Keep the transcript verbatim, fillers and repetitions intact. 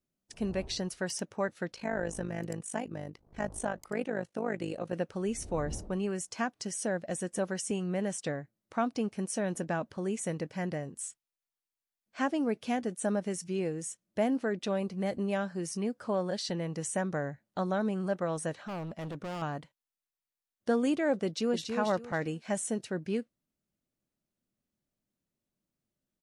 convictions for support for terrorism and incitement, had sought greater authority over the police force when he was tapped to serve as its overseeing minister, prompting concerns about police independence. Having recanted some of his views, Ben-Gvir joined Netanyahu's new coalition in December, alarming liberals at home and abroad. The leader of the Jewish, the Jewish Power Jewish Party has since rebuked